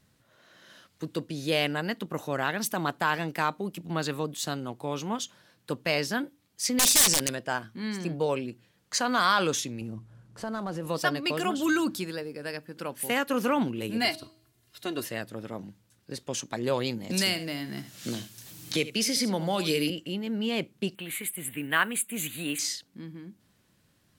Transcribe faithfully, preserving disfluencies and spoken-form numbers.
Που το πηγαίνανε, το προχωράγαν, σταματάγαν κάπου εκεί που μαζευόντουσαν ο κόσμος, το παίζαν, συνεχίζανε μετά mm. στην πόλη. Ξανά άλλο σημείο. Ξανά μαζευότανε κόσμος. Σαν μικρό μπουλούκι δηλαδή κατά κάποιο τρόπο. Θέατρο δρόμου λέγεται ναι. αυτό. Αυτό είναι το θέατρο δρόμου. Δες πόσο παλιό είναι έτσι. Ναι, ναι, ναι. ναι. Και επίσης η Μωμόγερη είναι μια επίκληση στις δυνάμεις της γης mm-hmm.